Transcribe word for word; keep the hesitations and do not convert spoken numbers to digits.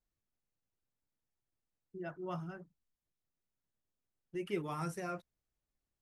या वहाँ देखिए, वहां से आप